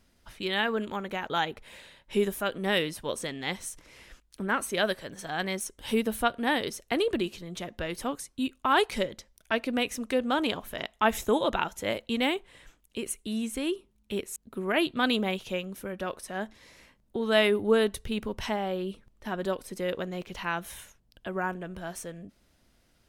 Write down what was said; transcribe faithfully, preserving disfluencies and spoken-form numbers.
You know, I wouldn't want to get like, who the fuck knows what's in this? And that's the other concern, is who the fuck knows? Anybody can inject Botox. You, I could. I could make some good money off it. I've thought about it, you know. It's easy. It's great money making for a doctor. Although, would people pay to have a doctor do it when they could have a random person?